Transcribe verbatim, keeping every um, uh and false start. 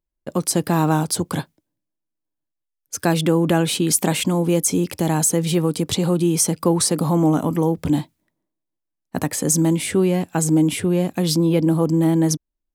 odsekává cukr. S každou další strašnou věcí, která se v životě přihodí, se kousek homole odloupne. A tak se zmenšuje a zmenšuje, až z ní jednoho dne nezbyde